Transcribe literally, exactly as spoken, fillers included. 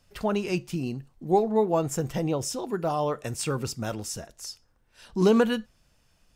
twenty eighteen World War One Centennial Silver Dollar and Service Medal Sets. Limited